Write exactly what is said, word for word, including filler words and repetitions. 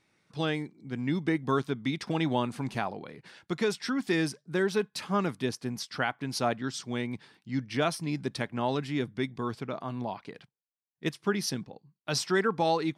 playing the new Big Bertha B twenty-one from Callaway. Because truth is, there's a ton of distance trapped inside your swing. You just need the technology of Big Bertha to unlock it. It's pretty simple. A straighter ball equals